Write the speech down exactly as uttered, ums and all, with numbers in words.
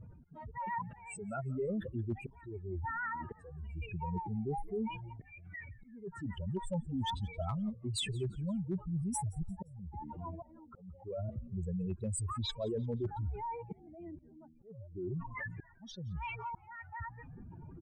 Se marièrent et vécurent heureux. Ils avaient vécu dans le conte de fées. Figurait-il qu'un médecin qui parle est sur le point d'épouser sa petite amie. Comme quoi, les Américains se fichent royalement de tout. F deux, enchaîné.